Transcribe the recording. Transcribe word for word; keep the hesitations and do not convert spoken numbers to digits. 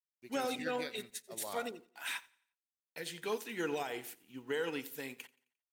Because well, you know, it's, it's funny. As you go through your life, you rarely think,